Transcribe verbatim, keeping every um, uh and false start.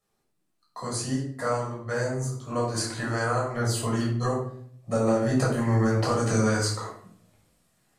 Così Carl Benz lo descriverà nel suo libro Dalla vita di un inventore tedesco.